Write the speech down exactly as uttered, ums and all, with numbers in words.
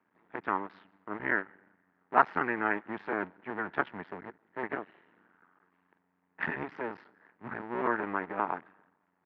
Hey, Thomas, I'm here. Last Sunday night, you said you were going to touch me, so here, here you go. And he says, my Lord and my God.